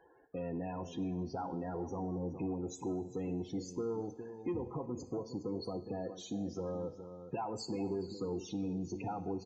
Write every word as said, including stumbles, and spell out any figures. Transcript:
And now she's out in Arizona doing the school thing. She's still, you know, covering sports and things like that. She's a Dallas native, so she's a Cowboys